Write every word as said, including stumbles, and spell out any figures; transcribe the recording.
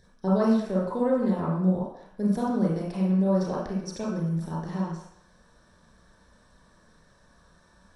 I waited for a quarter of an hour or more, when suddenly there came a noise like people struggling inside the house.